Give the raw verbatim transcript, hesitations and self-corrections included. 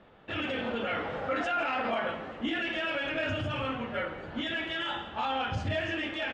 చెబుతున్నాడు ప్రచార ఆర్భాటం ఈయనకైనా వెంకటేశ్వర స్వామి అనుకుంటాడు ఈయనకైనా ఆ స్టేజ్